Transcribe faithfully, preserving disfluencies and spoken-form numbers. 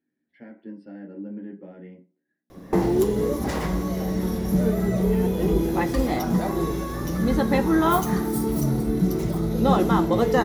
trapped inside a limited body. 맛있네. 미소 배불러? 너 얼마 안 먹었잖아.